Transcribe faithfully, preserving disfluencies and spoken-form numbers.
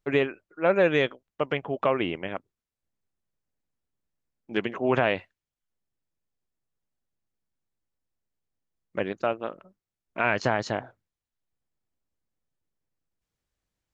เรียนแล้วเรียนเรียนมันเป็นครูเกาหลีไหมครับหรือเป็นครูไทยหมายถึงตอนอ่าใช่ใช่